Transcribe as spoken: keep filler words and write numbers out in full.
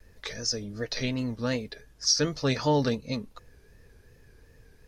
As a retaining blade, simply holding ink.